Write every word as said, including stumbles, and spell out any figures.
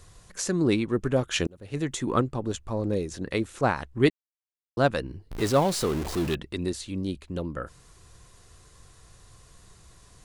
Facsimile reproduction of a hitherto unpublished Polonaise in A flat, written eleven, is also included in this unique number.